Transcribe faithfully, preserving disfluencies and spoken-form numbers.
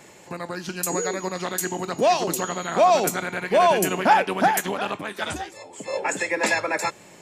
when I'm raising, you know I gotta go and try to keep up with the whoa, whoa, whoa, hey, hey. I stick in the lab and I